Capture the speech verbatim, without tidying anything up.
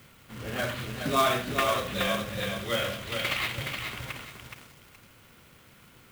They have slides out there as well.